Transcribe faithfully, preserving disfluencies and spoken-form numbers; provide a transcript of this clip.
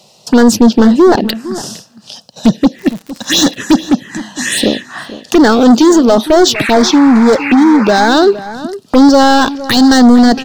dass man es nicht mal hört. So. Genau, und diese Woche sprechen wir über unser einmal Monat